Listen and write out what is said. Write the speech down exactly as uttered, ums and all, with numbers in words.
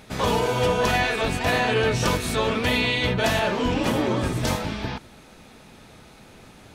Ó, ez az erő sokszor mélybe húz.